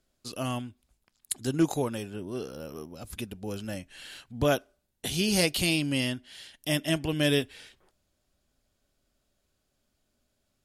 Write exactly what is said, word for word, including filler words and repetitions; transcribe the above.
um the new coordinator. Uh, I forget the boy's name, but he had came in and implemented